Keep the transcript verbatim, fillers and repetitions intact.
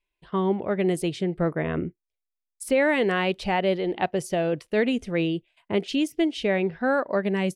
home organization program. Sarah and I chatted in episode thirty-three, and she's been sharing her organized